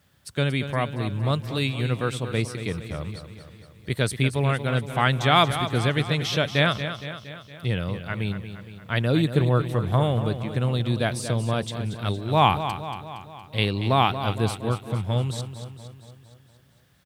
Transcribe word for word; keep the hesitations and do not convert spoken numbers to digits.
It's going to be probably monthly universal basic incomes, because people aren't going to find jobs because everything's shut down. You know, I mean, I know you can work from home, but you can only do that so much, and a lot, a lot of this work from home